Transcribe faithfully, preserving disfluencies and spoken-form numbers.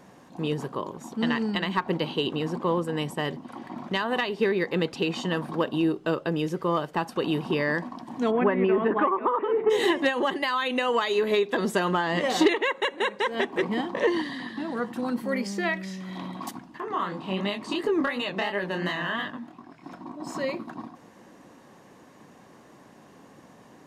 musicals, mm. and I and I happen to hate musicals, and they said, now that I hear your imitation of what you a, a musical, if that's what you hear, no wonder when you musical, don't like then what, now I know why you hate them so much. Yeah, exactly. Huh? Well, we're up to one forty-six. Come on, K-Mix, you can bring it better than that. We'll see.